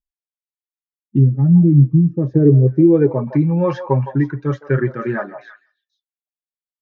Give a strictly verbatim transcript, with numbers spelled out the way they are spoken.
llegando incluso a ser motivo de continuos conflictos territoriales.